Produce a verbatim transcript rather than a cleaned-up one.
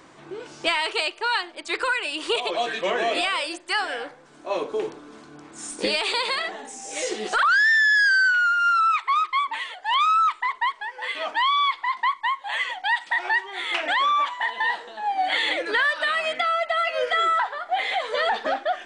Yeah, okay, come on. It's recording. Oh, it's recording? Yeah, you do. Yeah. Oh, cool. Yeah. No, doggy, no, doggy, no.